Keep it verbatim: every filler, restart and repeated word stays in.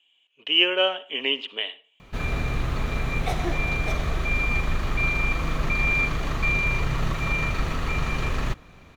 ᱫᱤᱭᱟᱹᱲᱟ ᱤᱬᱤᱡ ᱢᱮ᱾